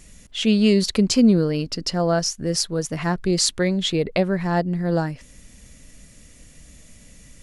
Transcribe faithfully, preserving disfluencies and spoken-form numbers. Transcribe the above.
She used continually to tell us this was the happiest spring she had ever had in her life.